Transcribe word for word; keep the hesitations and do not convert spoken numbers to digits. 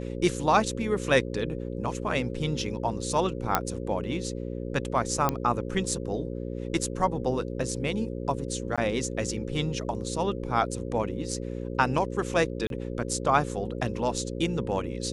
If light be reflected not by impinging on the solid parts of bodies, but by some other principle, it's probable that as many of its rays as impinge on the solid parts of bodies are not reflected but stifled and lost in the bodies,